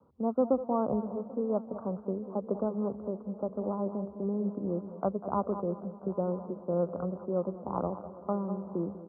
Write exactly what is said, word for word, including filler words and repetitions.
Never before in the history of the country had the government taken such a wise and humane view of its obligations to those who served on the field of battle or on the sea.